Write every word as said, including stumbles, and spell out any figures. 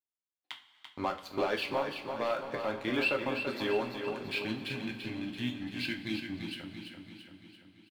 Max Fleischmann war evangelischer Konfession und entschrieb jüdische Kirchenbücher.